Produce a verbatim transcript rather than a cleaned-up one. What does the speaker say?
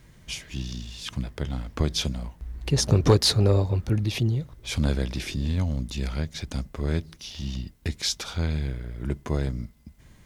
Je suis ce qu'on appelle un poète sonore. Qu'est-ce qu'un poète sonore ? On peut le définir ? Si on avait à le définir, on dirait que c'est un poète qui extrait le poème